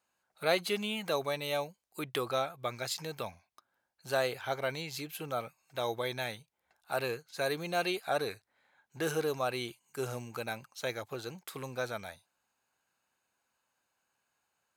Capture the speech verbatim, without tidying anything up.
राज्योनि दावबायनायाव उद्योगआ बांगासिनो दं, जाय हाग्रानि जिब-जुनार दावबायनाय आरो जारिमिनारि आरो दोहोरोमारि गोहोम गोनां जायगाफोरजों थुलुंगाजानाय।